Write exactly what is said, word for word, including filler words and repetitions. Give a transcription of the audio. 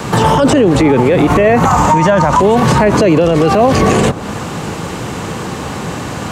천천히 움직이거든요. 이때 의자를 잡고 살짝 일어나면서